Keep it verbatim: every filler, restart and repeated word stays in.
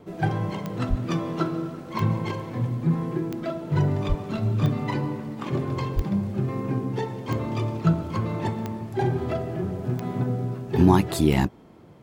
Moi qui aime.